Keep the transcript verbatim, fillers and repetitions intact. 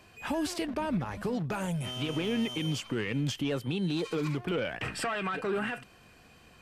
Hosted by Michael Bang. The wind in Spain steers mainly on the play. Sorry, Michael, you have to...